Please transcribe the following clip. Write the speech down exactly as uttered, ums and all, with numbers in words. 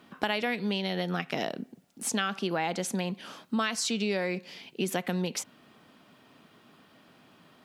But I don't mean it in like a snarky way. I just mean my studio is like a mix.